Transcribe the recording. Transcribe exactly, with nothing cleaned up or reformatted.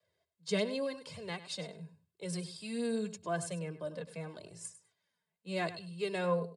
Genuine connection is a huge blessing in blended families. Yeah, you know,